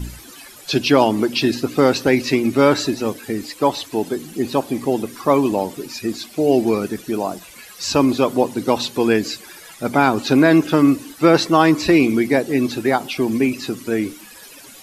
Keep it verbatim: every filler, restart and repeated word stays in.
to John, which is the first eighteen verses of his gospel, but it's often called the prologue. It's his foreword, if you like, sums up what the gospel is about. And then from verse nineteen, we get into the actual meat of the